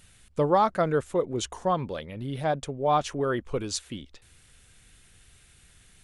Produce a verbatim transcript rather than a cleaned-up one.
The rock underfoot was crumbling, and he had to watch where he put his feet.